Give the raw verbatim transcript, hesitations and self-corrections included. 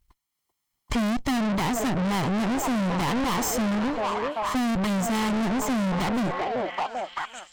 Thế Tôn đã dựng lại những gì đã ngã xuống và bày ra những gì đã bị